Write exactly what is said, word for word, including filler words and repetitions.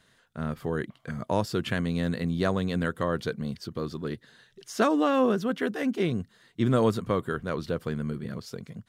uh, for uh, also chiming in and yelling in their cards at me, supposedly. It's Solo is what you're thinking. Even though it wasn't poker, that was definitely the movie I was thinking.